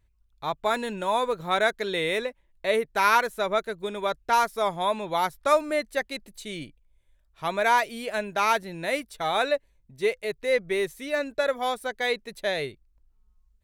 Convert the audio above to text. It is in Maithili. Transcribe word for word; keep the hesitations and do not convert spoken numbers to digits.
अपन नव घरक लेल एहि तारसभक गुणवत्तासँ हम वास्तवमे चकित छी। हमरा ई अन्दाज नहि छल जे एते बेसी अन्तर भऽ सकैत छैक।